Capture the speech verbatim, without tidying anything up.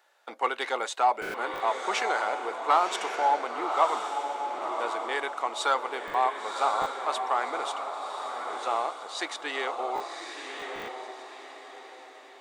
and political establishment are pushing ahead with plans to form a new government. Designated conservative Mark Buzan as Prime Minister. Buzan, a sixty-year-old